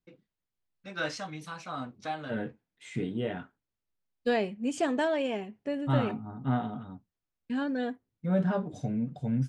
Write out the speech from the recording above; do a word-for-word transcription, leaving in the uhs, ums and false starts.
那个橡皮擦上沾了血液啊。对，你想到了耶，对对啊对。啊啊啊啊！然后呢？因为它红红